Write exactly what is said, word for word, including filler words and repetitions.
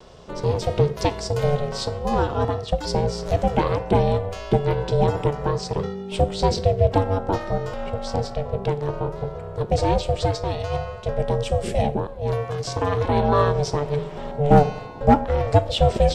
Saya sudah cek sendiri, semua orang sukses itu tidak ada yang dengan diam dan pasrah. Sukses di bidang apapun, sukses di bidang apapun. Tapi saya suksesnya ingin di bidang sufi, Pak, yang pasrah, rela misalnya. Loh, buat anggap sufi